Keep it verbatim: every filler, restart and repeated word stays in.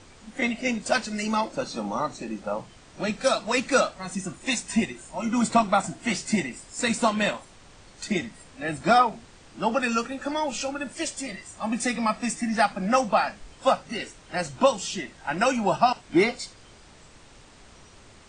Can you, can you touch him, Nemo? Touch your mom's titties, though. Wake up, wake up. I see some fish titties. All you do is talk about some fish titties. Say something else. Titties. Let's go. Nobody looking. Come on, show me them fish titties. I'll be taking my fish titties out for nobody. Fuck this. That's bullshit. I know you a hoe, bitch.